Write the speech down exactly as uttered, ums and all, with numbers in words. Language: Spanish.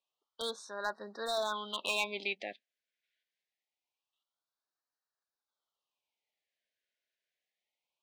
Eso, la pintura era una era militar.